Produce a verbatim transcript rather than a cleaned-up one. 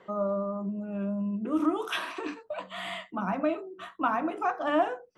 Ờ, đứa rước, mãi mới mãi mới thoát ế.